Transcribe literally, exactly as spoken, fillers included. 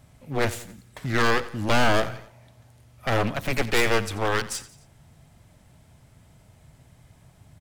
with your law. Um, I think of David's words.